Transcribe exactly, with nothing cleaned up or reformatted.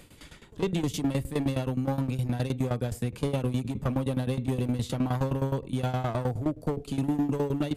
Radio Shima F M ya Rumonge na Radio Agaseke ya Ruyigi pamoja na Radio Remesha Mahoro ya huko Kirundo na